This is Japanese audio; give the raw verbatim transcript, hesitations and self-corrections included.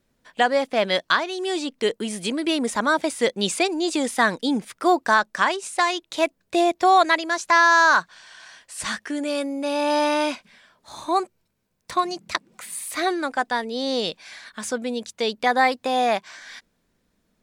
ラブ エフエム アイリーミュージック with ジムビームサマーフェスにせんにじゅうさん in 福岡開催決定となりました。昨年ね、本当にたくさんの方に遊びに来ていただいて、